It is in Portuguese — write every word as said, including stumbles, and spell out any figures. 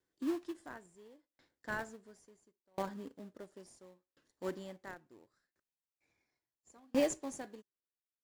E o que fazer caso você se torne um professor orientador? São responsabilidades